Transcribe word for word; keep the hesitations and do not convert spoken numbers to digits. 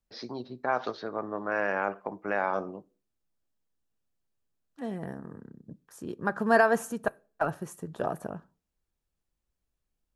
significato secondo me al compleanno. Ehm, sì, ma come era vestita la festeggiata?